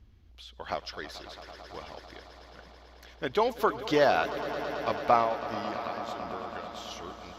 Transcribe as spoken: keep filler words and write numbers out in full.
or how traces will help you. Now, don't forget about the Heisenberg uncertainty.